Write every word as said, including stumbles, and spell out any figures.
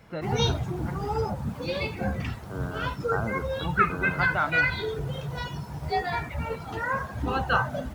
تقريبا بتشوف حاجه ممكن تكون حد عاملها.